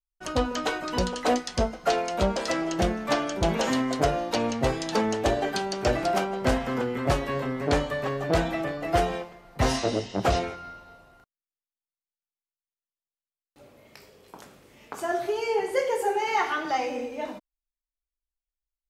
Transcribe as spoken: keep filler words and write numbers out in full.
مساء الخير، ازيك يا سماح؟ عامله ايه؟